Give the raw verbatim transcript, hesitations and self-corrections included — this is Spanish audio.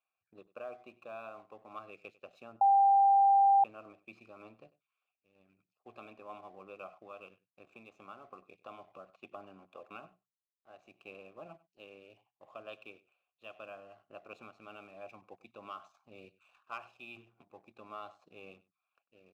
de práctica, un poco más de gestación, enorme físicamente. Eh, justamente vamos a volver a jugar el, el fin de semana porque estamos participando en un torneo. Así que bueno, eh, ojalá que ya para la próxima semana me agarre un poquito más eh, ágil, un poquito más eh, eh,